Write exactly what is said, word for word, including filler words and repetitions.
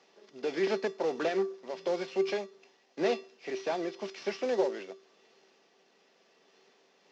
да виждате проблем в този случай? Не, Християн Мицкоски също не го вижда.